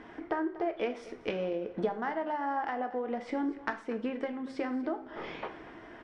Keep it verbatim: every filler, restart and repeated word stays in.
importante es eh, llamar a la, a la población a seguir denunciando